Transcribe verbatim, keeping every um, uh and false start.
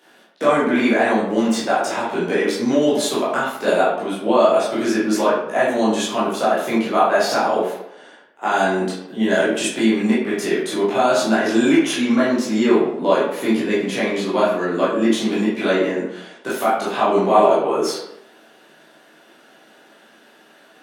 don't believe anyone wanted that to happen, but it was more the stuff after that was worse, because it was like everyone just kind of started thinking about their self and, you know, just being manipulative to a person that is literally mentally ill, like thinking they can change the weather and like literally manipulating the fact of how unwell I was.